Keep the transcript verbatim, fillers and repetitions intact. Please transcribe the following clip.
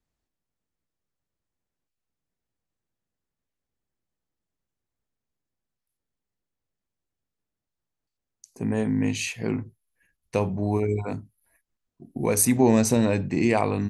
تمام، ماشي، حلو. طب و... واسيبه مثلا قد ايه على